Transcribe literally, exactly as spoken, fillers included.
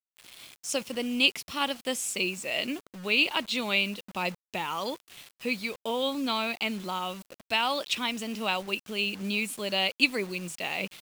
So for the next part of this season, we are joined by Belle, who you all know and love. Belle chimes into our weekly newsletter every Wednesday